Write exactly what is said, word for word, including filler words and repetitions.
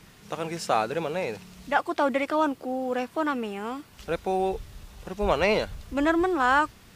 Takkan kisah dari mana ya? Dak aku tahu dari kawanku, Revo namanya. Revo, Revo mana ya? Bener men lah,